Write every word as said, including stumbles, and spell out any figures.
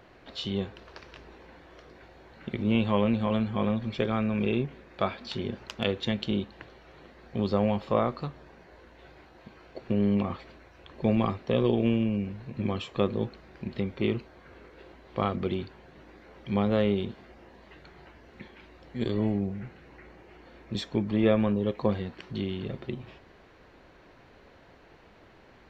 Partia. Eu vinha enrolando, enrolando, enrolando, quando chegava no meio, partia. Aí eu tinha que usar uma faca com um, com um martelo ou um, um machucador, um tempero, para abrir. Mas aí eu descobri a maneira correta de abrir.